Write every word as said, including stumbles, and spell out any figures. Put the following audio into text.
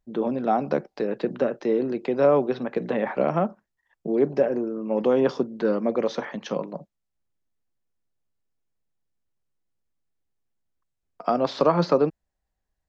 الدهون اللي عندك ت- تبدأ تقل كده، وجسمك يبدأ يحرقها، ويبدأ الموضوع ياخد مجرى صحي إن شاء الله. أنا الصراحة استخدمت